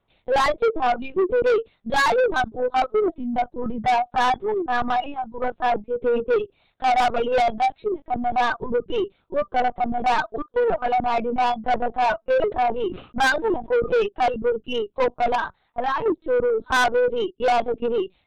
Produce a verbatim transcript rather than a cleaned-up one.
ರಾಜ್ಯದ ವಿವಿಧೆಡೆ ಗಾಳಿ ಹಾಗೂ ಹಗುರದಿಂದ ಕೂಡಿದ ಸಾಧಾರಣ ಮಳೆಯಾಗುವ ಸಾಧ್ಯತೆ ಇದೆ. ಕರಾವಳಿಯ ದಕ್ಷಿಣ ಕನ್ನಡ, ಉಡುಪಿ, ಉತ್ತರ ಕನ್ನಡ, ಉತ್ತರ ಒಳನಾಡಿನ ಗದಗ, ಬೆಳಗಾವಿ, ಬಾಗಲಕೋಟೆ, ಕಲಬುರಗಿ, ಕೊಪ್ಪಳ, ರಾಯಚೂರು, ಹಾವೇರಿ, ಯಾದಗಿರಿ,